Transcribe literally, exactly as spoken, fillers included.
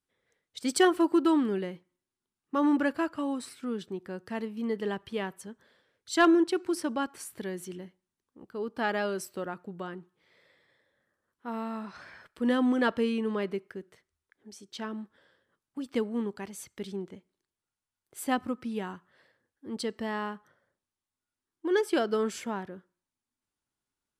Știi ce am făcut, domnule? M-am îmbrăcat ca o slujnică care vine de la piață și am început să bat străzile, în căutarea ăstora cu bani. Ah, puneam mâna pe ei numai decât. Îmi ziceam, uite unul care se prinde. Se apropia, începea, bună ziua, domnșoară.